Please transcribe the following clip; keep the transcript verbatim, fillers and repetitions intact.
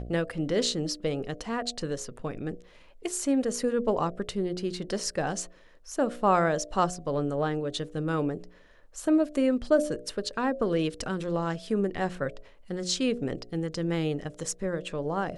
No conditions being attached to this appointment, it seemed a suitable opportunity to discuss, so far as possible in the language of the moment, some of the implicits which I believe to underlie human effort and achievement in the domain of the spiritual life.